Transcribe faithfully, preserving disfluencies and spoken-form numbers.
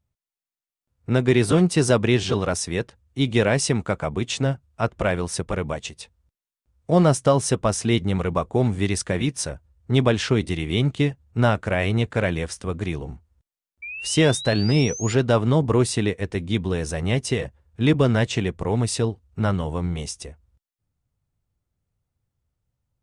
На горизонте забрезжил рассвет, и Герасим, как обычно, отправился порыбачить. Он остался последним рыбаком в Вересковице, небольшой деревеньке на окраине королевства Грилум. Все остальные уже давно бросили это гиблое занятие, либо начали промысел на новом месте.